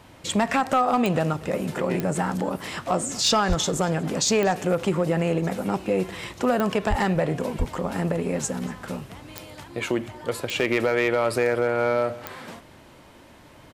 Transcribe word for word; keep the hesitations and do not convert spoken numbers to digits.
És meg hát a, a mindennapjainkról igazából. Az sajnos az anyagias életről, ki hogyan éli meg a napjait, tulajdonképpen emberi dolgokról, emberi érzelmekről. És úgy összességében véve azért